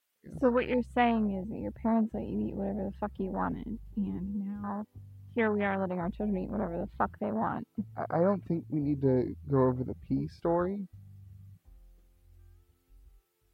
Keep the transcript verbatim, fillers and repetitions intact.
So what you're saying is that your parents let you eat whatever the fuck you wanted, and now here we are letting our children eat whatever the fuck they want. I don't think we need to go over the pee story.